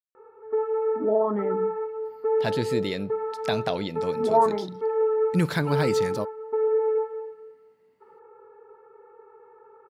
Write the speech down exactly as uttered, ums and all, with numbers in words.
Warning， 他就是连当导演都很做自己。你有看过他以前的照片？